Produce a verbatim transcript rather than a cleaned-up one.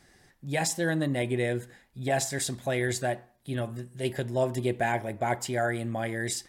Yes, they're in the negative. Yes, there's some players that, you know, they could love to get back, like Bakhtiari and Myers.